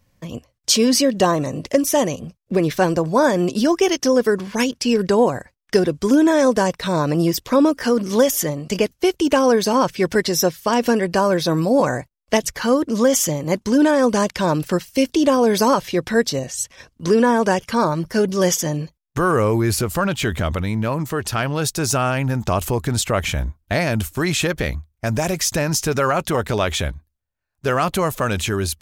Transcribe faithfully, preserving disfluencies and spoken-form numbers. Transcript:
Choose your diamond and setting. When you find the one, you'll get it delivered right to your door. Go to Blue Nile dot com and use promo code LISTEN to get fifty dollars off your purchase of five hundred dollars or more. That's code LISTEN at Blue Nile dot com for fifty dollars off your purchase. Blue Nile dot com, code LISTEN. Burrow is a furniture company known for timeless design and thoughtful construction, and free shipping, and that extends to their outdoor collection. Their outdoor furniture is